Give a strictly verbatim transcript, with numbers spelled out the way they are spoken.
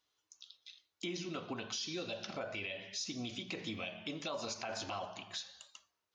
És una connexió de carretera significativa entre els estats bàltics.